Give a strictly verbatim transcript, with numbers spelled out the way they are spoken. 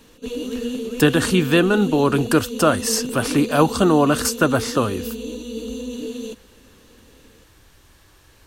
Dydych chi ddim yn bod yn gwrtais, felly ewch yn ôl eich stafelloedd.